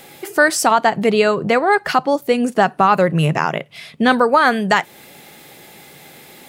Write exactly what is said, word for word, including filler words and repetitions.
I first saw that video, there were a couple things that bothered me about it. Number one, that